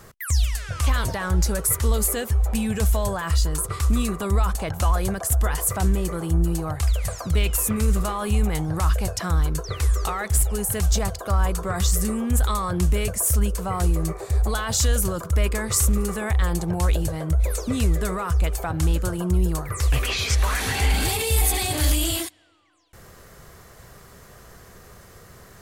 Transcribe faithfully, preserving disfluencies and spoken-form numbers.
Countdown to explosive, beautiful lashes. New The Rocket Volume Express from Maybelline, New York. Big smooth volume in rocket time. Our exclusive Jet Glide brush zooms on big sleek volume. Lashes look bigger, smoother and more even. New The Rocket from Maybelline, New York. Maybe she's born with it. Maybe it's Maybelline.